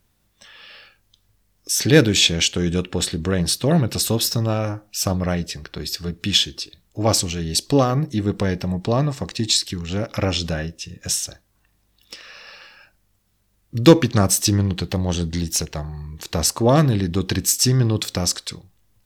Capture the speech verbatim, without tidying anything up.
Следующее, что идет после brainstorm, это, собственно, сам writing, то есть вы пишете. У вас уже есть план, и вы по этому плану фактически уже рождаете эссе. До пятнадцати минут это может длиться там в task один или до тридцати минут в task два.